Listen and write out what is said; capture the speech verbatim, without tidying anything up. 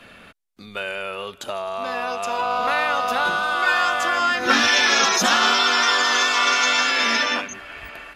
Mail time. Mail time. Mail time. Mail time. Mail time.